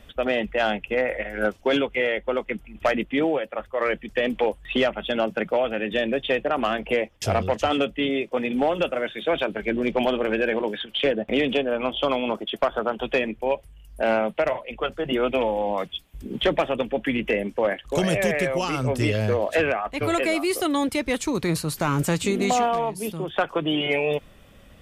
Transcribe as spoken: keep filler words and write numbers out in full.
giustamente anche eh, quello che quello che fai di più è trascorrere più tempo sia facendo altre cose, leggendo eccetera, ma anche certo, rapportandoti certo. con il mondo attraverso i social, perché è l'unico modo per vedere quello che succede. Io in genere non sono uno che ci passa tanto tempo, eh, però in quel periodo ci ho passato un po' più di tempo, ecco. Come e tutti quanti, visto, eh. esatto. E quello esatto. che hai visto non ti è piaciuto in sostanza? Ci dici ho visto un sacco di un,